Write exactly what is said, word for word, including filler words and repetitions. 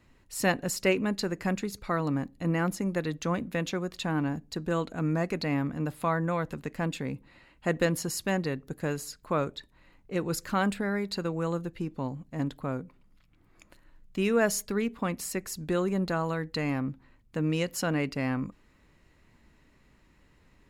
sent a statement to the country's parliament announcing that a joint venture with China to build a megadam in the far north of the country had been suspended because, quote, it was contrary to the will of the people, end quote. The U S three point six billion dollars dam, the Myitsone Dam,